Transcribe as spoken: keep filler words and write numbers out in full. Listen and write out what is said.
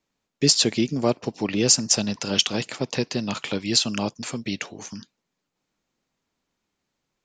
Bis zur Gegenwart populär sind seine drei Streichquartette nach Klaviersonaten von Beethoven.